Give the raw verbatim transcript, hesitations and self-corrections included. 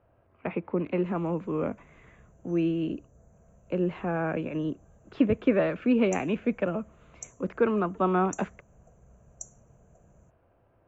راح يكون إلها موضوع وإلها يعني كذا كذا فيها يعني فكرة، وتكون منظمة أفكار